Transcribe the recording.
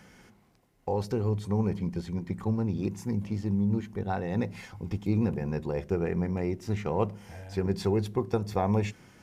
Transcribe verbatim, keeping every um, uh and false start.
Austria hat es noch nicht hinter sich und die kommen jetzt in diese Minusspirale rein und die Gegner werden nicht leichter, weil wenn man jetzt schaut, ja. sie haben mit Salzburg dann zweimal